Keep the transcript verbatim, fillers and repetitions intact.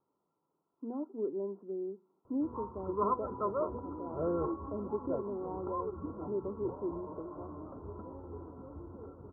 North Woodlands Way, New Society Hotel, and Bukit Merah West Neighbourhood Police Centre.